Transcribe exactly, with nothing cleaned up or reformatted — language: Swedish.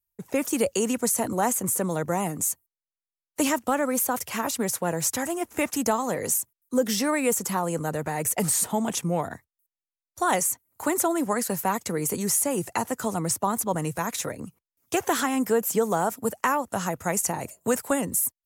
fifty to eighty percent less than similar brands. They have buttery soft cashmere sweaters starting at fifty dollars, luxurious Italian leather bags, and so much more. Plus, Quince only works with factories that use safe, ethical, and responsible manufacturing. Get the high-end goods you'll love without the high price tag with Quince.